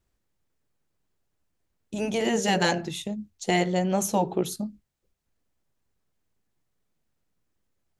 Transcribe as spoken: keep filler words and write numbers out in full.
İngilizceden düşün. C L nasıl okursun?